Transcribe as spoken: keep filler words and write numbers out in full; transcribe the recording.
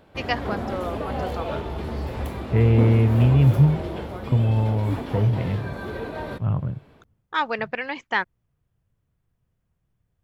¿Chicas cuánto, cuánto toman? Eh, mínimo como seis meses, más o menos. Ah, bueno, pero no es tanto.